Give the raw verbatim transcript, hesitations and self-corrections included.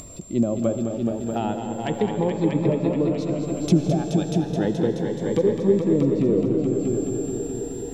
You know, but uh, I think mostly because it looks too Catholic, right? But it's Lutheran too.